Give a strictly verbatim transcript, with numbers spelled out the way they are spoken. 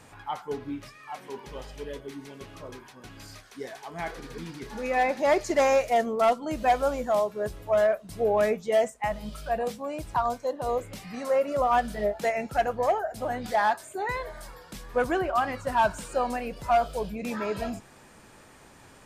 Afrobeats, Afro Plus, whatever you want to call it. Yeah, I'm happy to be here. We are here today in lovely Beverly Hills with our gorgeous and incredibly talented host, the Lady London, the incredible Glenn Jackson. We're really honored to have so many powerful beauty mavens